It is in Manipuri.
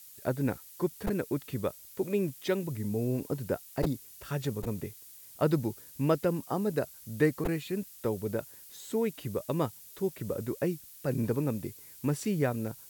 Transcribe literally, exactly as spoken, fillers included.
ꯑꯗꯨꯅ ꯀꯨꯞꯊꯅ ꯎꯠꯈꯤꯕ ꯄꯨꯛꯅꯤꯡ ꯆꯪꯕꯒꯤ ꯃꯑꯣꯡ ꯑꯗꯨꯗ ꯑꯩ ꯊꯥꯖꯕ ꯉꯝꯗꯦ, ꯑꯗꯨꯕꯨ ꯃꯇꯝ ꯑꯃꯗ ꯗꯦꯀꯣꯔꯦꯁꯟ ꯇꯧꯕꯗ ꯁꯣꯏꯈꯤꯕ ꯑꯃ ꯊꯣꯛꯈꯤꯕ ꯑꯗꯨ ꯑꯩ ꯄꯟꯗꯕ ꯉꯝꯗꯦ꯫ ꯃꯁꯤ ꯌꯥꯝꯅ